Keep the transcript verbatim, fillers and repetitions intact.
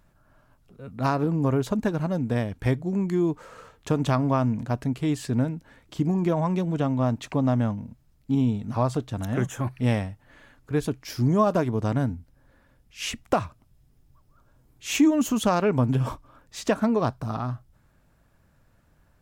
라는 거를 선택을 하는데 백운규 전 장관 같은 케이스는 김은경 환경부 장관 직권남용이 나왔었잖아요. 그렇죠. 예. 그래서 중요하다기보다는 쉽다. 쉬운 수사를 먼저 시작한 것 같다.